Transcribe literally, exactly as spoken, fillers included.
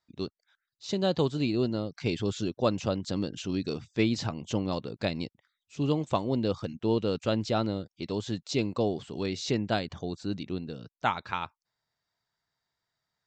理论。现代投资理论呢，可以说是贯穿整本书一个非常重要的概念。书中访问的很多的专家呢，也都是建构所谓现代投资理论的大咖。